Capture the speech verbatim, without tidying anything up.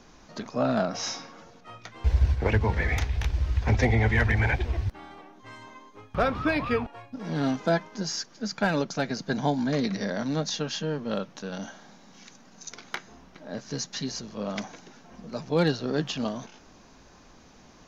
The glass. Way to go, baby. I'm thinking of you every minute. I'm thinking. Yeah, in fact, this this kind of looks like it's been homemade here. I'm not so sure about uh, if this piece of uh, the wood is original.